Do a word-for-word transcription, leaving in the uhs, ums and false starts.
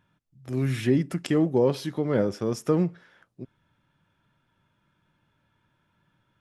do jeito que eu gosto de comer elas. Se elas estão